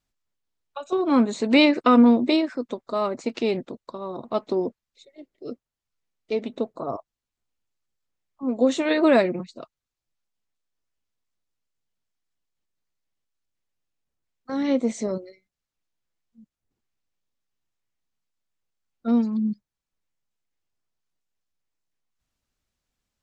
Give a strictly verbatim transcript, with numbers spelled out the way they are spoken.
あ、そうなんです。ビーフ、あの、ビーフとか、チキンとか、あと、シュリンプ、エビとか、ご種類ぐらいありました。ないですよね。うんうん。